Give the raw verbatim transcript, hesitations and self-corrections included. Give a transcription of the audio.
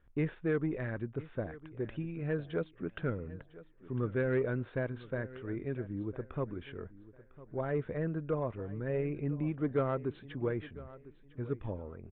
if there be added the fact that he has just returned from a very unsatisfactory interview with a publisher, wife and daughter may indeed regard the situation as appalling.